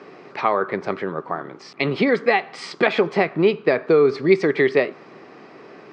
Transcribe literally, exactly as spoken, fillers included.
power consumption requirements. And here's that special technique that those researchers at